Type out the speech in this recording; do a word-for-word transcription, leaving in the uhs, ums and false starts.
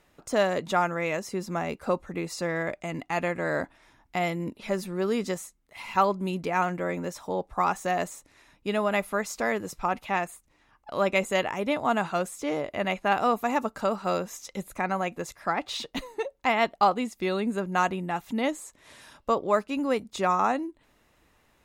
to John Reyes, who's my co-producer and editor, and has really just held me down during this whole process. You know, when I first started this podcast, like I said, I didn't want to host it. And I thought, oh, if I have a co-host, it's kind of like this crutch. I had all these feelings of not enoughness. But working with John,